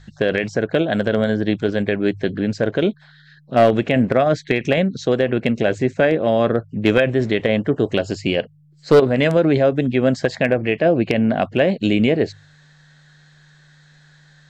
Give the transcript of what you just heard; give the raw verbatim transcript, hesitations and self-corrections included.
the red circle, another one is represented with the green circle. Uh, we can draw a straight line so that we can classify or divide this data into two classes here. So whenever we have been given such kind of data, we can apply linear estimation.